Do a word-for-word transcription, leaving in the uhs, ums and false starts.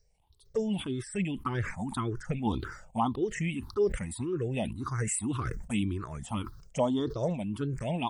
都係需要戴口罩出門。環保署亦都提醒老人以及係小孩避免外出。在野黨民進黨立